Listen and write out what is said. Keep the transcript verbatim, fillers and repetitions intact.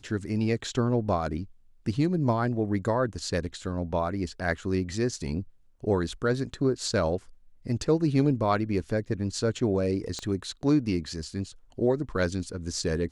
of any external body, the human mind will regard the said external body as actually existing or as present to itself until the human body be affected in such a way as to exclude the existence or the presence of the said